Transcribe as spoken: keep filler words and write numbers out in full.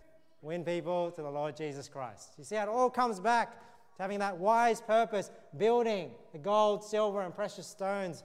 Win people to the Lord Jesus Christ. You see how it all comes back to having that wise purpose, building the gold, silver, and precious stones